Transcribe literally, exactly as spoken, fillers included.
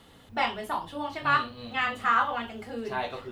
แบ่งเป็นสองช่วงใช่ปะงานเช้ากับงานกลางคืนใช่ก็คือ